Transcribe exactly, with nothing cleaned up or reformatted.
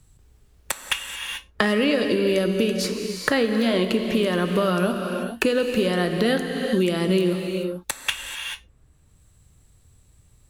Aryo i wi abic ka inyane ki pyeraboro kelo pyera dek wi aryo.